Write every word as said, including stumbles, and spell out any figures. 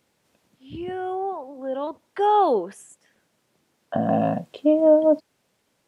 You little ghost. Uh, cute.